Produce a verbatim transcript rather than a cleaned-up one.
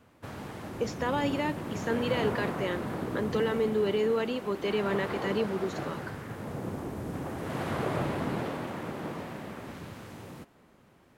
Eztabaidak izan dira elkartean, antolamendu ereduari, botere banaketari buruzkoak.